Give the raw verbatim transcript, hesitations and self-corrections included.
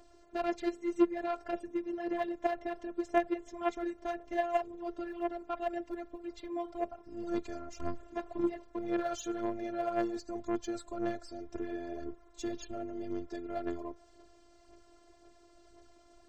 Dar acest deziderat ca să devină realitate ar trebui să aveți majoritatea voturilor în Parlamentul Republicii Moldova. Nu e chiar așa. Dar cum e? Unirea și reunirea este un proces conex între ceea ce noi numim integrare europeană.